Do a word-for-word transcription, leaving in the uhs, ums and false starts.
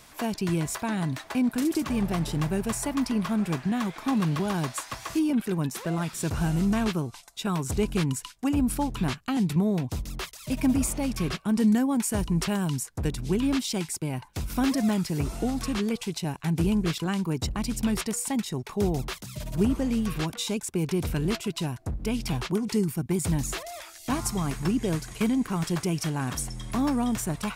thirty-year span included the invention of over seventeen hundred now common words. He influenced the likes of Herman Melville, Charles Dickens, William Faulkner, and more. It can be stated under no uncertain terms that William Shakespeare fundamentally altered literature and the English language at its most essential core. We believe what Shakespeare did for literature, data will do for business. That's why we built Kin and Carter Data Labs, our answer to